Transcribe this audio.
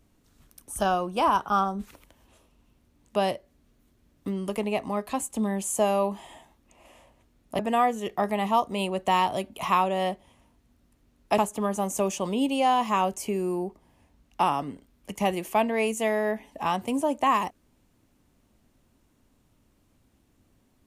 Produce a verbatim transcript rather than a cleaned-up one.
So yeah, um, but I'm looking to get more customers. So webinars are going to help me with that, like how to customers on social media, how to um, like how to do fundraiser, uh, things like that.